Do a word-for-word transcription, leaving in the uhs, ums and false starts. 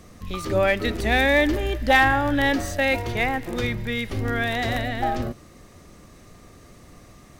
He's going to turn me down and say, can't we be friends?